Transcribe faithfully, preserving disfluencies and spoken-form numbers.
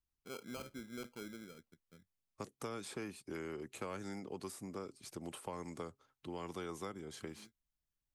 Herkes öyle gerçekten. Hatta şey e, kahinin odasında işte mutfağında duvarda yazar ya şey